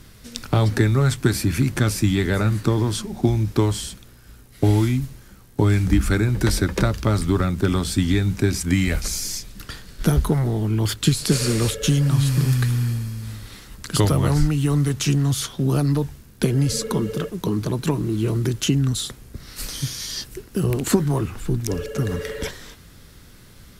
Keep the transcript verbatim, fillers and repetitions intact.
aunque no especifica si llegarán todos juntos hoy o en diferentes etapas durante los siguientes días. Está como los chistes de los chinos, ¿no? Que estaba un millón de chinos jugando tenis contra, contra otro millón de chinos. Uh, fútbol, fútbol, perdón.